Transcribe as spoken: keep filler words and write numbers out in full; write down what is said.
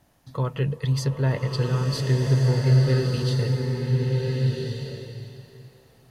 Escorted resupply echelons to the Bougainville beachhead.